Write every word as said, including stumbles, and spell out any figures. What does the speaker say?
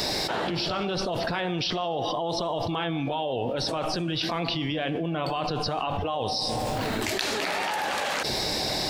Du standest auf keinem Schlauch, außer auf meinem Wow. Es war ziemlich funky wie ein unerwarteter Applaus.